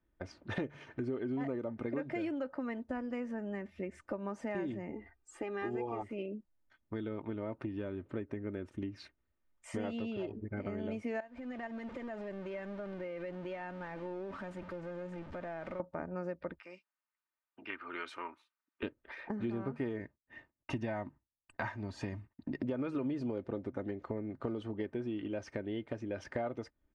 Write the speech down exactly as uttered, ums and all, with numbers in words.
Eso, eso, eso es Ah, una gran creo que hay pregunta. un documental de eso en Netflix. ¿Cómo se Sí, hace? Se me hace que wow, sí. me lo, me lo voy a pillar, yo por ahí tengo Netflix, me va a tocar Sí, en mi mirármelo. ciudad generalmente las vendían donde vendían agujas y cosas así para ropa, no sé por qué. Qué curioso. Eh, Yo siento Ajá. que, que ya, ah, no sé, ya ya no es lo mismo de pronto también con, con los juguetes y, y las canicas y las cartas.